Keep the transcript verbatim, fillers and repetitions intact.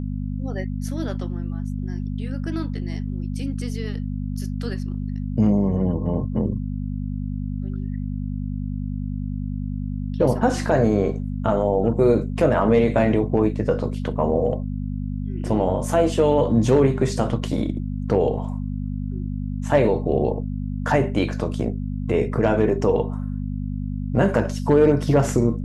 そうで、そうだと思います。なんか留学なんてね、もう一日中ずっとですもんね。うんうんうんうん。本当に。でも確かに、あの、僕、去年アメリカに旅行行ってた時とかも、うん、その、最初上陸した時と、うん、最後こう、帰っていく時って比べると、なんか聞こえる気がする